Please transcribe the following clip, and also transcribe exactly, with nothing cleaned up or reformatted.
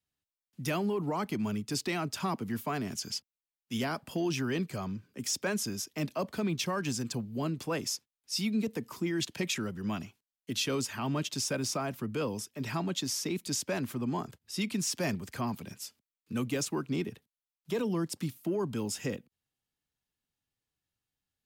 Download Rocket Money to stay on top of your finances. The app pulls your income, expenses, and upcoming charges into one place, so you can get the clearest picture of your money. It shows how much to set aside for bills and how much is safe to spend for the month, so you can spend with confidence. No guesswork needed. Get alerts before bills hit